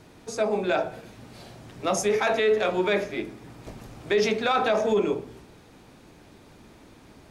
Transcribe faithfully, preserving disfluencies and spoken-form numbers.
أنفسهم له. نصيحتك أبو بكر بجت لا تخونوا